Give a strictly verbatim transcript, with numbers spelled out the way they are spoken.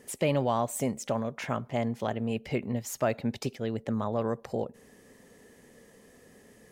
It's been a while since Donald Trump and Vladimir Putin have spoken, particularly with the Mueller report.